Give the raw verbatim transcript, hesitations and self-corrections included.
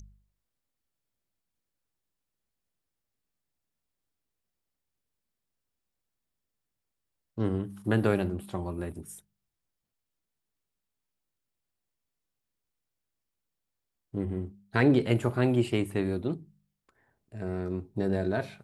Hı hı. Ben de oynadım Stronghold Legends. Hı hı. Hangi en çok hangi şeyi seviyordun? Ee, ne derler?